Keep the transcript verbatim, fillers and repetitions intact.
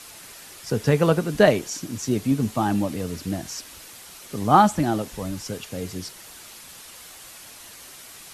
So take a look at the dates and see if you can find what the others miss. The last thing I look for in the search phase is